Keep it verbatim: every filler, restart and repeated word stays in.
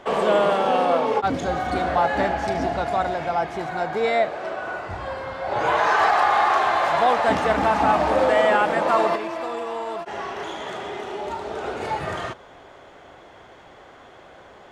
În schimb, atent și jucătoarele de la Cisnădie. Voltă încercată acum de Aneta Udriștoiu.